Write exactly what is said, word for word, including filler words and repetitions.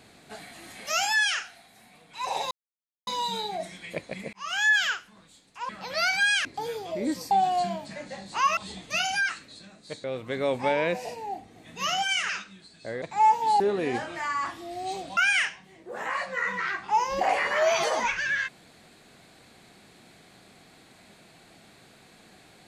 Those big old bears. Silly.